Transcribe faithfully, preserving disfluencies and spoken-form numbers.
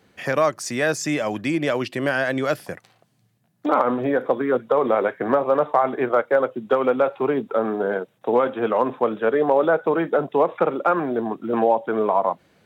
حراك سياسي أو ديني أو اجتماعي أن يؤثر. نعم، هي قضية دولة، لكن ماذا نفعل إذا كانت الدولة لا تريد أن تواجه العنف والجريمة ولا تريد أن توفر الأمن للمواطنين العرب؟